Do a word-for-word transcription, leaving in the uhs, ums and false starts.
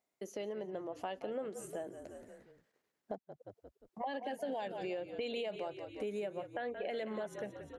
Söylemedin ama farkında mısın? Markası var diyor. Deliye bak. Deliye bak. Sanki Elon Musk'a